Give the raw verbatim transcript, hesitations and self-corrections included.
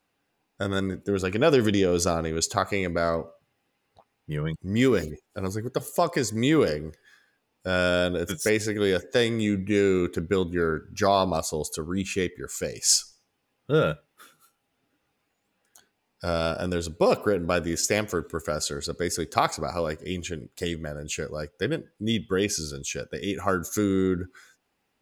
And then there was like another video was on. He was talking about mewing. Mewing. And I was like, what the fuck is mewing? And it's, it's basically a thing you do to build your jaw muscles to reshape your face. Huh. Uh, and there's a book written by these Stanford professors that basically talks about how like ancient cavemen and shit, like they didn't need braces and shit. They ate hard food.